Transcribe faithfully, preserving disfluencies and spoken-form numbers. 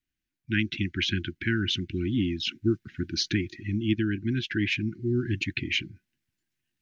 nineteen percent of Paris employees work for the state in either administration or education.